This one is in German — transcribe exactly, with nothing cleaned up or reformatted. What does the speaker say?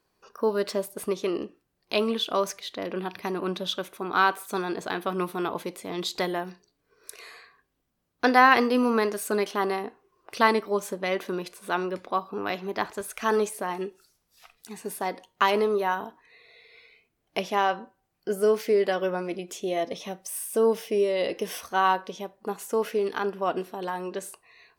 Covid-Test ist nicht in Englisch ausgestellt und hat keine Unterschrift vom Arzt, sondern ist einfach nur von der offiziellen Stelle. Und da in dem Moment ist so eine kleine, kleine große Welt für mich zusammengebrochen, weil ich mir dachte, es kann nicht sein. Es ist seit einem Jahr. Ich habe so viel darüber meditiert. Ich habe so viel gefragt. Ich habe nach so vielen Antworten verlangt. Es